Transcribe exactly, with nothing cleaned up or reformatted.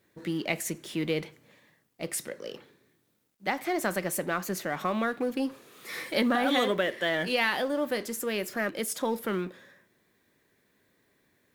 be executed expertly. That kind of sounds like a synopsis for a Hallmark movie in my head. A little bit there. Yeah, a little bit, just the way it's planned. It's told from